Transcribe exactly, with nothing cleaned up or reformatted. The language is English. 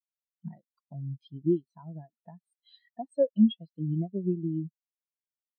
like on T V. So I was like, that's that's so interesting. You never really